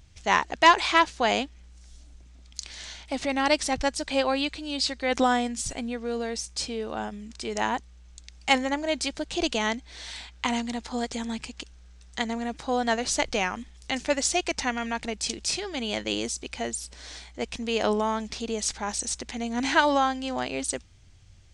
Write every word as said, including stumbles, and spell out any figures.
that, about halfway. If you're not exact, that's okay, or you can use your grid lines and your rulers to um, do that. And then I'm going to duplicate again, and I'm going to pull it down like a, and I'm going to pull another set down. And for the sake of time, I'm not going to do too many of these because it can be a long, tedious process depending on how long you want yours to